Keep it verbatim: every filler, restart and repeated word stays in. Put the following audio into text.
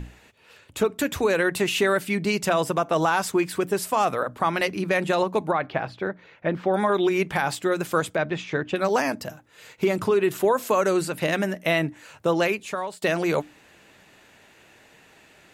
took to Twitter to share a few details about the last weeks with his father, a prominent evangelical broadcaster and former lead pastor of the First Baptist Church in Atlanta. He included four photos of him and, and the late Charles Stanley